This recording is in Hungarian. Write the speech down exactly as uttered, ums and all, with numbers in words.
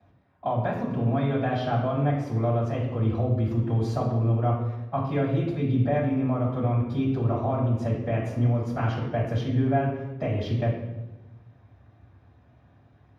A Befutó mai adásában megszólal az egykori hobbifutó Szabó Nóra, aki a hétvégi berlini maratonon két óra harmincegy perc nyolc másodperces idővel teljesített.